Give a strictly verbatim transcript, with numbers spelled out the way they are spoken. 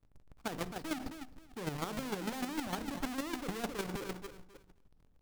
லாபம் எல்லாமே மார்க்கெட்டிலே சரியா போகுது.